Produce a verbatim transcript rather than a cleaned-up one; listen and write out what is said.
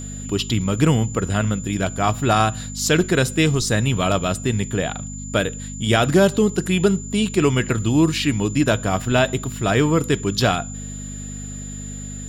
ਪੁਸ਼ਟੀ ਮਗਰੋਂ ਪ੍ਰਧਾਨ ਮੰਤਰੀ ਦਾ ਕਾਫਲਾ ਸੜਕ ਰਸਤੇ ਹੁਸੈਨੀ ਵਾਲਾ ਵਾਸਤੇ ਨਿਕਲਿਆ। ਪਰ ਯਾਦਗਾਰ ਤੋਂ ਤਕਰੀਬਨ ਤੀਹ ਕਿਲੋਮੀਟਰ ਦੂਰ ਸ਼੍ਰੀ ਮੋਦੀ ਦਾ ਕਾਫਲਾ ਇੱਕ ਫਲਾਈਓਵਰ ਤੇ ਪੁੱਜਾ